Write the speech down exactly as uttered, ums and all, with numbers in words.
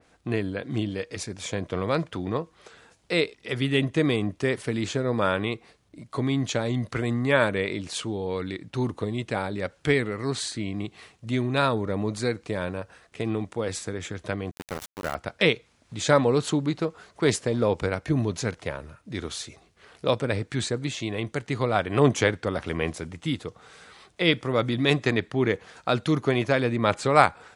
nel millesettecentonovantuno e evidentemente Felice Romani comincia a impregnare il suo Turco in Italia per Rossini di un'aura mozartiana che non può essere certamente trascurata. E, diciamolo subito, questa è l'opera più mozartiana di Rossini, l'opera che più si avvicina, in particolare non certo alla Clemenza di Tito e probabilmente neppure al Turco in Italia di Mazzolà,